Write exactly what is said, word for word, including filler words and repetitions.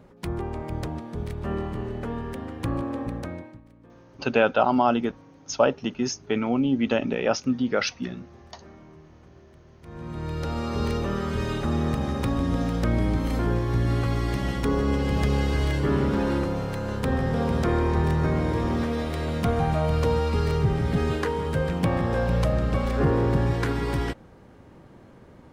Konnte der damalige Zweitligist Benoni wieder in der ersten Liga spielen.